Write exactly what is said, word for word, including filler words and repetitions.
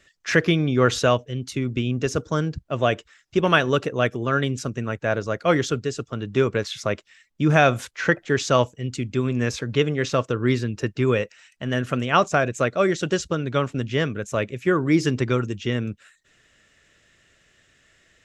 tricking yourself into being disciplined. Of like, people might look at like learning something like that as like, oh, you're so disciplined to do it. But it's just like, you have tricked yourself into doing this or giving yourself the reason to do it. And then from the outside, it's like, oh, you're so disciplined to going from the gym. But it's like, if your reason to go to the gym